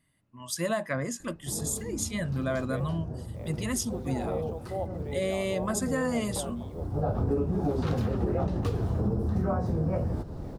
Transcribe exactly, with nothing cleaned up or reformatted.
No sé la cabeza lo que usted está diciendo, la verdad no me tiene sin cuidado. Eh, más allá de eso,